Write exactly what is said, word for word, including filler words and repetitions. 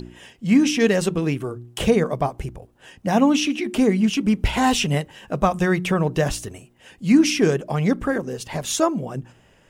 You should, as a believer, care about people. Not only should you care, you should be passionate about their eternal destiny. You should, on your prayer list, have someone